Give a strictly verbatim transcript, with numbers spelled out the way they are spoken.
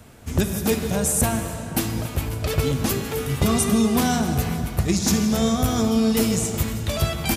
Ne fais pas ça, il pense pour moi et je m'enlise.